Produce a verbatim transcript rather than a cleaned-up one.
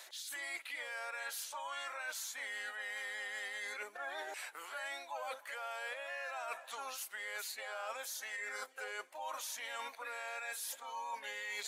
Si quieres hoy recibirme, vengo a caer a tus pies y a decirte por siempre eres tú mismo.